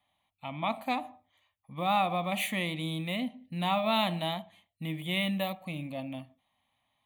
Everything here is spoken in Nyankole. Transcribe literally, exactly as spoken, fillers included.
Amaka baaba bashwereine n'abaana nibyenda kwingana.